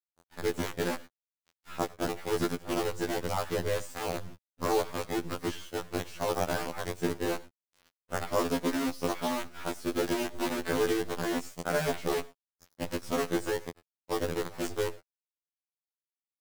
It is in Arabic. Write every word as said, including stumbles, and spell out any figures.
حاجات زي كده، حتى لو حوزت الطلبة بتنزلها بالعافية بس بروح مجهود مفيش مفيش هقدر انام وحاجات زي كده. الحوار ده كله الصراحة حسيت بدأ يكون كوارث، أنا عايز أريح شوية. أنت بتتصرف ازاي في الوضع اللي بين الحسبان؟